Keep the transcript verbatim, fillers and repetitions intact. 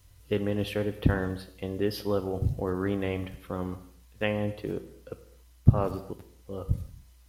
Administrative terms in this level were renamed from "Than" to "Apposleia".